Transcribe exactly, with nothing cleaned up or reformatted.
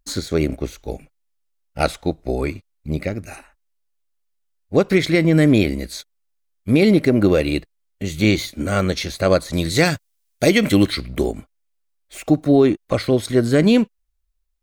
со своим куском, а скупой никогда. Вот пришли они на мельницу. Мельник им говорит: здесь на ночь оставаться нельзя, пойдемте лучше в дом. Скупой пошел вслед за ним,